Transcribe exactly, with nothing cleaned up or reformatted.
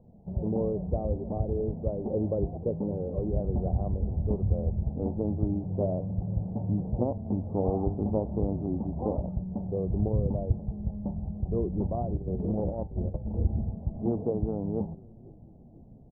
The more solid your body is, like everybody's protecting their, all you have is a helmet and shoulder pads. There's injuries that you can't control, but there's also injuries you can. So the more like built your body is, the more armor you have. You're bigger and you're